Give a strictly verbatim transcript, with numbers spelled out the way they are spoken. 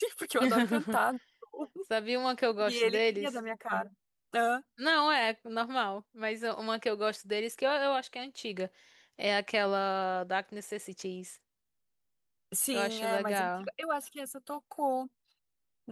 porque eu adoro cantar. Sabe uma que eu E gosto ele ria da deles? minha cara. Ah, Não, é normal. Mas uma que eu gosto deles, que eu, eu acho que é antiga, é aquela Dark Necessities. Eu sim, acho é mais legal. antiga. Eu acho que essa tocou.